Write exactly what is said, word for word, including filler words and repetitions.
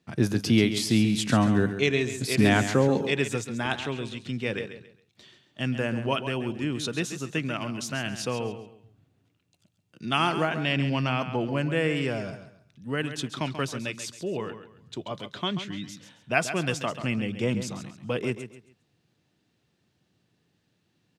Is the T H C stronger? It is. It's it natural. Is, it is as natural as you can get it. And then what they will do. So this is the thing that I understand. So not ratting anyone out, but when they uh, ready to compress and export to other countries, that's when they start playing their games on it. But it.